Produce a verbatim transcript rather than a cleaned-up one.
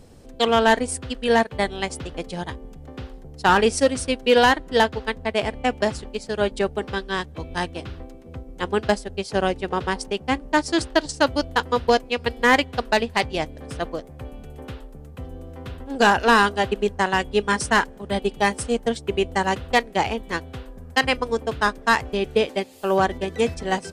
kelola Rizky Bilar dan Lesti Kejora. Soal isu Rizky Bilar dilakukan K D R T, Basuki Surojo pun mengaku kaget. Namun Basuki Surojo memastikan kasus tersebut tak membuatnya menarik kembali hadiah tersebut. Enggak lah, enggak diminta lagi, masa udah dikasih terus diminta lagi, kan enggak enak. Kan emang untuk kakak, dedek, dan keluarganya jelas